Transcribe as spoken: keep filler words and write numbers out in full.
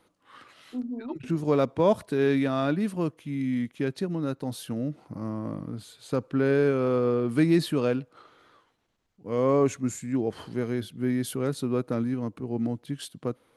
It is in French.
Et donc, Mhm. j'ouvre la porte et il y a un livre qui, qui attire mon attention. Euh, ça s'appelait euh, Veiller sur elle. Euh, je me suis dit, oh, pff, Veiller, Veiller sur elle, ça doit être un livre un peu romantique. C'était pas